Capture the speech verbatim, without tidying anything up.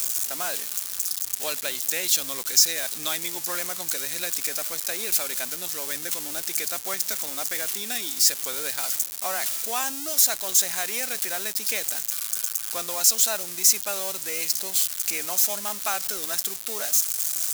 esta madre, o al PlayStation o lo que sea. No hay ningún problema con que dejes la etiqueta puesta ahí. El fabricante nos lo vende con una etiqueta puesta, con una pegatina, y se puede dejar. Ahora, ¿cuándo se aconsejaría retirar la etiqueta? Cuando vas a usar un disipador de estos que no forman parte de una estructura